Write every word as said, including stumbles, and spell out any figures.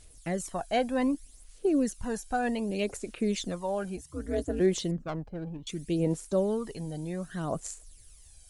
As for Edwin, he was postponing the execution of all his good resolutions until he should be installed in the new house.